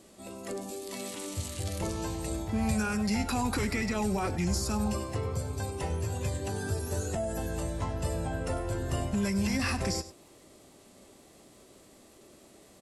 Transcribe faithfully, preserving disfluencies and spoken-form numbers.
難以抗拒嘅誘惑暖心，令呢一刻嘅